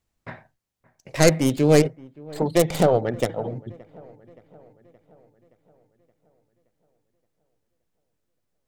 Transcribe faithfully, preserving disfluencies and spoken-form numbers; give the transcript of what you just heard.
泰迪就会出现在我们讲的问题。